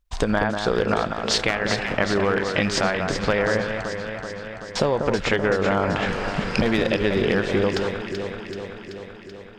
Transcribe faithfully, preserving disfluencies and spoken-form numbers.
the map so they're not scattered everywhere inside the play area. So we'll put a trigger around maybe the edge of the airfield.